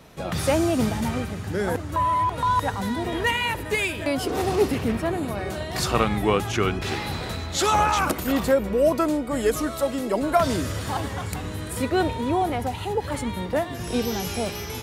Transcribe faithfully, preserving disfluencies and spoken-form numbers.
센 얘기인데 하나 해도 될까요? 네. 안 들어요. 식구들이 괜찮은 거예요. 사랑과 전쟁, 사라짐. 이 제 모든 그 예술적인 영감이 지금 이혼해서 행복하신 분들 이분한테